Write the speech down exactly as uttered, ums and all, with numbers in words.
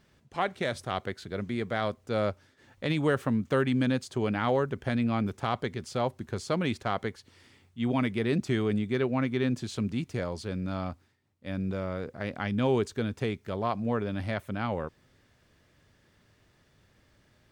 podcast topics are going to be about uh, anywhere from thirty minutes to an hour, depending on the topic itself, because some of these topics you want to get into, and you get want to get into some details, and uh, and uh, I, I know it's going to take a lot more than a half an hour.